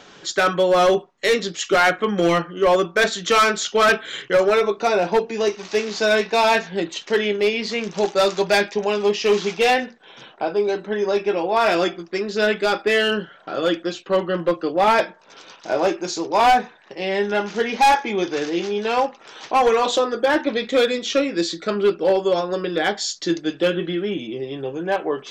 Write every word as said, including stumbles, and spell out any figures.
down below and subscribe for more. You're all the best of John Squad. You're one of a kind. I hope you like the things that I got. It's pretty amazing. Hope I'll go back to one of those shows again. I think I pretty like it a lot. I like the things that I got there. I like this program book a lot. I like this a lot, and I'm pretty happy with it. And you know, oh, and also on the back of it too, I didn't show you this. It comes with all the unlimited access to the W W E, you know, the networks.